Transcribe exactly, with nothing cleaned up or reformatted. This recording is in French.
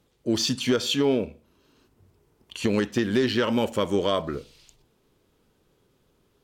aux situations qui ont été légèrement favorables